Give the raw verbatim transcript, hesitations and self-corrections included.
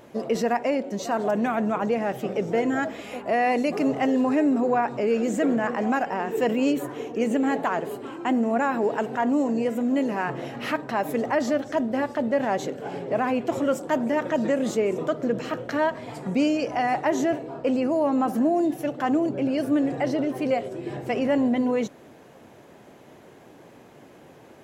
الإجراءات إن شاء الله نعلن عليها في إبانها، لكن المهم هو يلزمنا المرأة في الريف يلزمها تعرف أنه راهو القانون يضمن لها حقها في الأجر قدها قد الراجل، راهي تخلص قدها قد الرجال، تطلب حقها بأجر اللي هو مضمون في القانون اللي يضمن الأجر الفلاحي. فإذا من وجه